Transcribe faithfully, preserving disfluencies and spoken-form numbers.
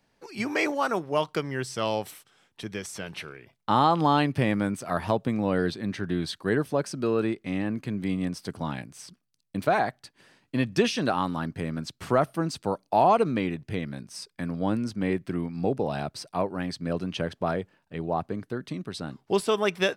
You may want to welcome yourself to this century. Online payments are helping lawyers introduce greater flexibility and convenience to clients. In fact, in addition to online payments, preference for automated payments and ones made through mobile apps outranks mailed-in checks by a whopping thirteen percent. Well, so like the